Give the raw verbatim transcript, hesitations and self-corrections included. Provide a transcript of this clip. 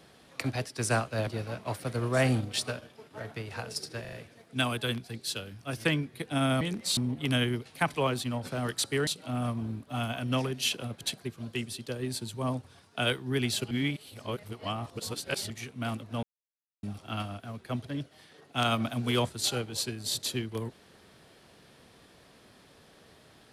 competitors out there that offer the range that Red-B has today? No, I don't think so. I think, um, you know, capitalising off our experience um, uh, and knowledge, uh, particularly from the B B C days as well, uh, really sort of was a huge amount of knowledge in uh, our company, um, and we offer services to. Uh,